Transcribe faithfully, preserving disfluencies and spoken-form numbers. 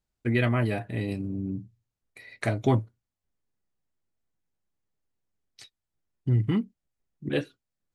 Riviera Maya, en Cancún. Ujú. ¿Ves?